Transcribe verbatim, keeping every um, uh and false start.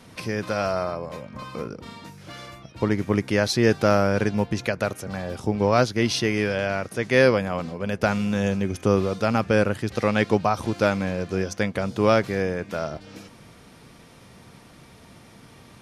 eta bueno, poliki-poliki hasi eta ritmo pixkat hartzen eh, jungo gaz, geixegi hartzeke, baina bueno, benetan eh, nik uste dut danape registro nahiko bajutan eh, doiazten kantuak eh, eta